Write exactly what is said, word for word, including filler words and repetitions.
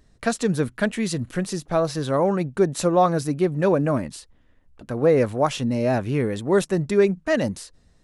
Customs of countries and princes' palaces are only good so long as they give no annoyance. But the way of washing they have here is worse than doing penance.